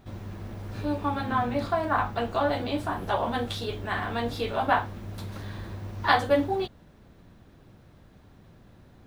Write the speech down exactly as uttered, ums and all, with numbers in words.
คือพอมันนอนไม่ค่อยหลับมันก็เลยไม่ฝันแต่ว่ามันคิดนะมันคิดว่าแบบอาจจะเป็นพรุ่งนี้